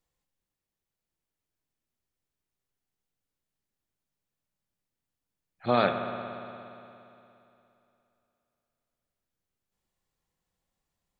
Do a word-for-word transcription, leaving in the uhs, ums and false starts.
は